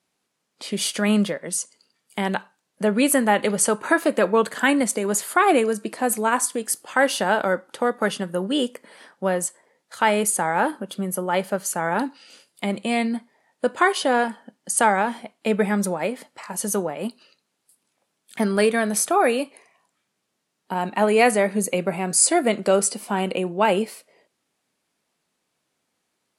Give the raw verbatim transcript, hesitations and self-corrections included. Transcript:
to strangers. And the reason that it was so perfect that World Kindness Day was Friday was because last week's Parsha, or Torah portion of the week, was Chaye Sarah, which means the life of Sarah. And in the Parsha, Sarah, Abraham's wife, passes away. And later in the story, um, Eliezer, who's Abraham's servant, goes to find a wife